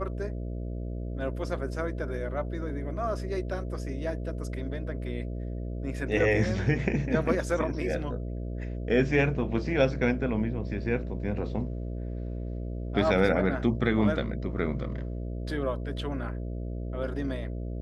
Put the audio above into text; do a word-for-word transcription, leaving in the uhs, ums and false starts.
corte, me lo puse a pensar ahorita de rápido y digo, no, sí, ya hay tantos y ya hay tantos que inventan que ni sentido es... tienen, ya voy a hacer sí, lo es mismo. Cierto. Es cierto, pues sí, básicamente lo mismo, sí es cierto, tienes razón. Pues ah, a ver, pues, a ver, tú pregúntame, a ver, tú pregúntame. Sí, bro, te echo una. A ver, dime,